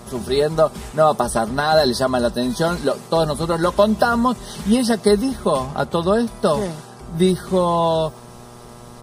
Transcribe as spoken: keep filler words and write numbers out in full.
sufriendo, no va a pasar nada, le llama la atención, lo, todos nosotros lo contamos. ¿Y ella qué dijo a todo esto? ¿Qué? Dijo...